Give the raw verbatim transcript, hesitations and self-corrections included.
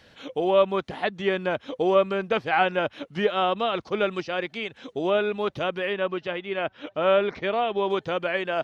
ومتحديا ومندفعا بآمال كل المشاركين والمتابعين مشاهدينا الكرام ومتابعينا